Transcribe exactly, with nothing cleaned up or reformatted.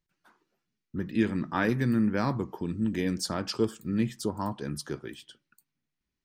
Mit ihren eigenen Werbekunden gehen Zeitschriften nicht so hart ins Gericht.